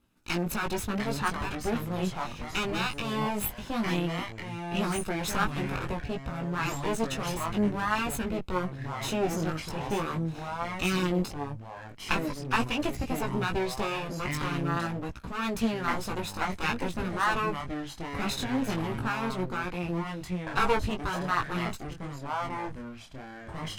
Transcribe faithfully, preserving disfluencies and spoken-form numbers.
And so I just wanted to talk about it briefly, and that is healing, healing for yourself and for other people, and why it is a choice, and why some people choose not to heal. And I've, I think it's because of Mother's Day and what's going on with quarantine and all this other stuff, that there's been a lot of questions and inquiries regarding other people not wanting to